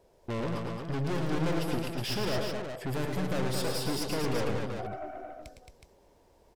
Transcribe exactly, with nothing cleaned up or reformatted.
Mais le guerrier maléfique Shura fut vaincu par le sorcier Skylord.